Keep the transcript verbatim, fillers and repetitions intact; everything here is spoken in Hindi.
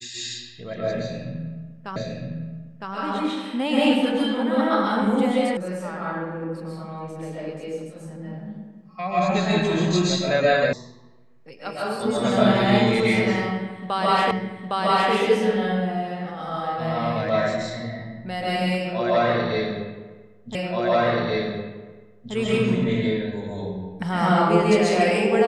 के बारे में सुना। काबिश नहीं तो तुम ना अनुज जैसे पार्ट सॉन्ग्स लाइक ऐसे पसंद है। हाँ उसके कुछ कुछ मतलब अफसोस सुना है, बारिश बारिश सुना है। हाँ बारिश मैंने और और रीडिंग वो हाँ भी अच्छा है।